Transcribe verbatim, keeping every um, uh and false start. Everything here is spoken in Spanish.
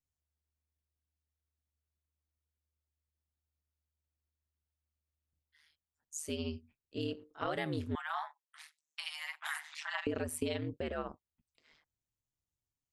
Sí, y ahora mismo, ¿no? Eh, yo la vi recién, pero